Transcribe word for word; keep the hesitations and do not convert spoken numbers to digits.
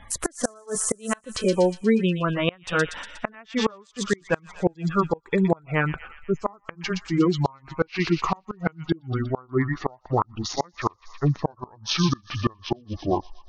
Priscilla was sitting at the table reading when they entered, and as she rose to greet them, holding her book in one hand, the thought entered Theo's mind that she could comprehend dimly why Lady Throckmorton disliked her, and thought her unsuited to Dennis Oglethorpe.